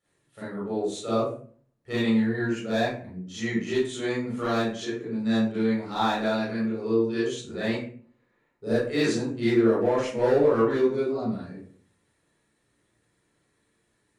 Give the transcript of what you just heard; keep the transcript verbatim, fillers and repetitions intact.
finger bowl stuff, pinning your ears back, and jiu-jitsuing fried chicken, and then doing high dive into a little dish that ain't, that isn't either a wash bowl or a real good lemonade.